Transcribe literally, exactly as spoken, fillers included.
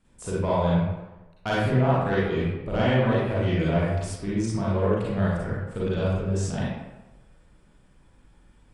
said Balin. I fear not greatly, but I am right heavy that I have displeased my lord King Arthur for the death of this knight.